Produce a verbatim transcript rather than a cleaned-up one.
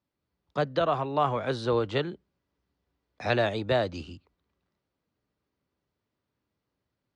قدرها الله عز وجل على عباده.